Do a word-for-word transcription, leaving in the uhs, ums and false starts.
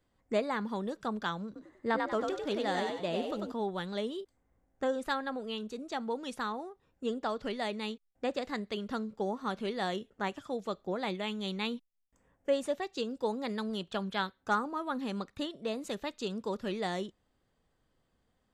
để làm hồ nước công cộng, lập tổ chức thủy lợi để phân khu quản lý. Từ sau năm một nghìn chín trăm bốn mươi sáu, những tổ thủy lợi này đã trở thành tiền thân của hội thủy lợi tại các khu vực của Đài Loan ngày nay. Vì sự phát triển của ngành nông nghiệp trồng trọt có mối quan hệ mật thiết đến sự phát triển của thủy lợi.